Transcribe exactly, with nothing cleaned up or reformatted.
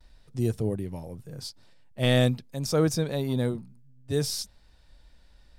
the authority of all of this. And and so it's, a, you know, this